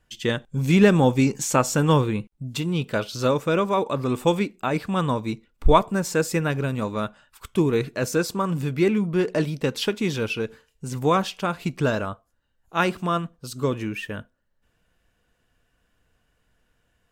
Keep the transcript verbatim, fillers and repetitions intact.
Willemowi Sassenowi. Dziennikarz zaoferował Adolfowi Eichmannowi płatne sesje nagraniowe, w których esesman wybieliłby elitę trzeciej Rzeszy, zwłaszcza Hitlera. Eichmann zgodził się.